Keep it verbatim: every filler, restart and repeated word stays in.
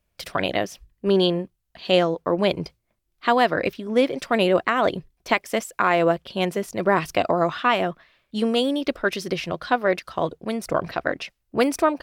to tornadoes, meaning hail or wind. However, if you live in Tornado Alley, Texas, Iowa, Kansas, Nebraska, or Ohio, you may need to purchase additional coverage called windstorm coverage. Windstorm